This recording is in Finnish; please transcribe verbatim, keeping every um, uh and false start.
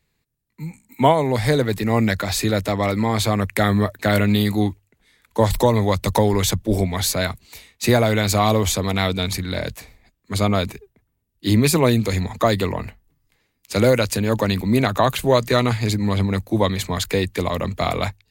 mä oon ollut helvetin onnekas sillä tavalla, että mä oon saanut käydä, käydä niin kuin kohta kolme vuotta kouluissa puhumassa ja siellä yleensä alussa mä näytän silleen, että mä sanoin, että ihmisellä on intohimo, kaikilla on. Sä löydät sen joko niin kuin minä kaksivuotiaana ja sitten mulla on semmoinen kuva, missä mä oon skeittilaudan päällä